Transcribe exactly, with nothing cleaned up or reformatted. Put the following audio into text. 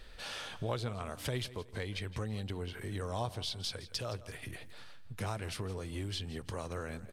wasn't on our Facebook page, he'd bring you into his, your office and say, Tug, the, God is really using you, brother, and